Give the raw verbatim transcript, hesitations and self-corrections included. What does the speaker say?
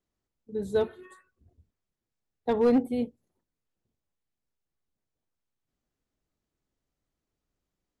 بالظبط. طب وانتي؟